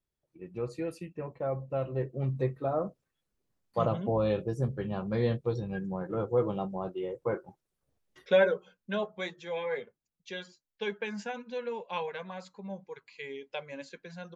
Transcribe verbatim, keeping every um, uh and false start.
Yo sí o sí tengo que adaptarle un teclado para Ujú. poder desempeñarme bien pues en el modelo de juego, en la modalidad de juego. Claro, no, pues yo, a ver, yo estoy pensándolo ahora más como porque también estoy pensando